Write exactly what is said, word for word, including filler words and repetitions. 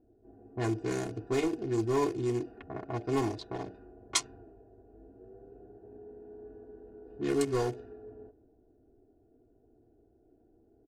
and uh, the plane will go in uh, autonomous mode. Here we go.